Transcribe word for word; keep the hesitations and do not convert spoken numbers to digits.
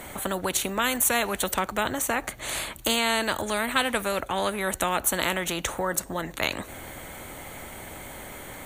in a witchy mindset, which I'll talk about in a sec, and learn how to devote all of your thoughts and energy towards one thing.